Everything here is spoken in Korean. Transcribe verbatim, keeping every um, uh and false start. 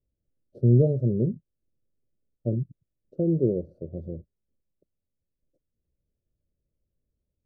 공경사님? 아니, 처음 들어봤어, 사실.